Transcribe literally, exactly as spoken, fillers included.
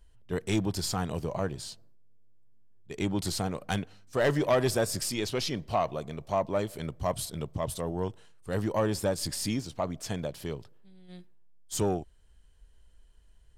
they're able to sign other artists. They're able to sign, and for every artist that succeeds, especially in pop, like in the pop life, in the pops, in the pop star world, for every artist that succeeds, there's probably ten that failed. Mm-hmm. So